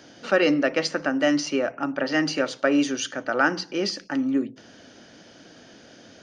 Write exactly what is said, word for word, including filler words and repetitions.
Un referent d'aquesta tendència amb presència als Països Catalans és en Llull.